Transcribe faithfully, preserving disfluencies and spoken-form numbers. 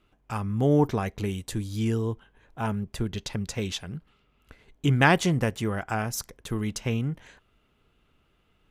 are more likely to yield um, to the temptation. Imagine that you are asked to retain